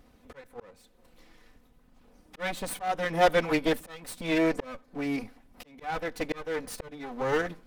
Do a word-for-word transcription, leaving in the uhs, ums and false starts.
Pray for us. Gracious Father in heaven, we give thanks to you that we can gather together and study your word.